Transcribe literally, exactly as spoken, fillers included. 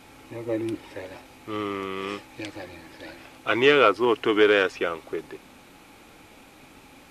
yagali nsala mm yagali nsala aniyaga zo tobera yasyankwedde